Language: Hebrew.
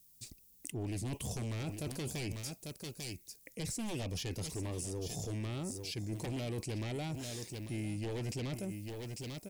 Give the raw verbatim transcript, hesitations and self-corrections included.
הוא לבנות חומה תת-קרקעית. איך זה נראה בשטח? כלומר, זו חומה שבמקום לעלות למעלה, היא יורדת למטה?